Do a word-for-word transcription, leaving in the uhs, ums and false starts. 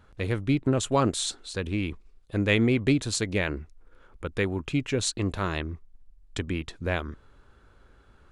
"They have beaten us once," said he, "and they may beat us again, but they will teach us in time to beat them."